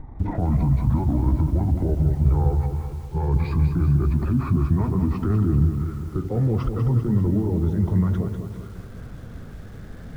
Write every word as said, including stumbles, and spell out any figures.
hard to juggle with, and one of the problems we have uh, just in, in education is not understanding that almost everything in the world is incremental.